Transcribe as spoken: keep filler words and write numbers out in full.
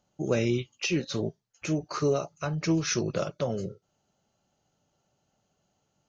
为蛭足蛛科安蛛属的动物。